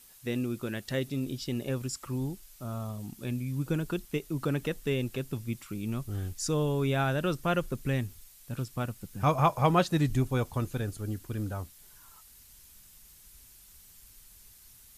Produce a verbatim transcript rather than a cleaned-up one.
Then we're gonna tighten each and every screw, um, and we're gonna get the, we're gonna get there and get the victory, you know. Mm. So yeah, that was part of the plan. That was part of the plan. How how how much did it do for your confidence when you put him down?